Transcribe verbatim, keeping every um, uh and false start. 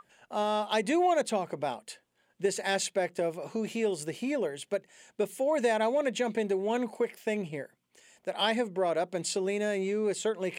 Uh, I do want to talk about this aspect of who heals the healers. But before that, I want to jump into one quick thing here that I have brought up, and Selena, you certainly